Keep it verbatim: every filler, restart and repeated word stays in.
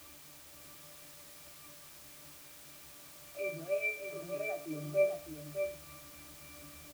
Eso es, eso es relativo, relativo.